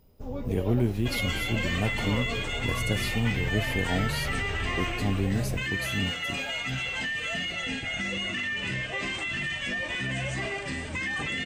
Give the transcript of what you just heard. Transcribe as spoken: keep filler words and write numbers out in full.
Les relevés sont ceux de Mâcon, la station de référence, étant donné sa proximité.